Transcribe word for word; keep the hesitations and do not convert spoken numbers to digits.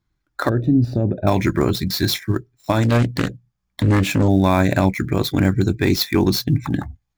Cartan subalgebras exist for finite-dimensional Lie algebras whenever the base field is infinite.